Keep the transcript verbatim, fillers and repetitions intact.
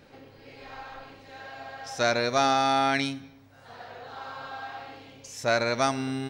सर्वाणि सर्वं